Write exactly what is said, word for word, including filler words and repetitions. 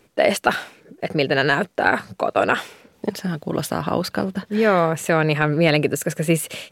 vaatteista, että miltä ne näyttää kotona. Sehän kuulostaa hauskalta. Joo, se on ihan mielenkiintoista, koska siis